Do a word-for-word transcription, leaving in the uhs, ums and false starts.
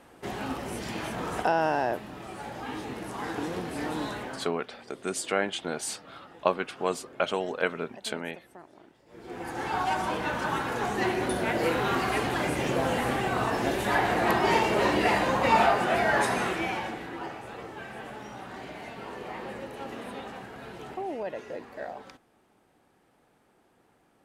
Uh, to it that the strangeness of it was at all evident to me. Oh, what a good girl.